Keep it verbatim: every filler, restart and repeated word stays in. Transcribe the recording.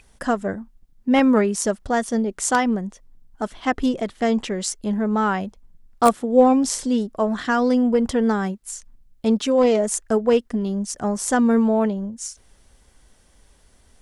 cover memories of pleasant excitement, of happy adventures in her mind, of warm sleep on howling winter nights, and joyous awakenings on summer mornings.